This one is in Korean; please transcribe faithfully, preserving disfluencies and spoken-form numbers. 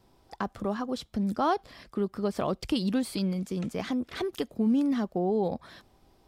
앞으로 하고 싶은 것, 그리고 그것을 어떻게 이룰 수 있는지 이제 한, 함께 고민하고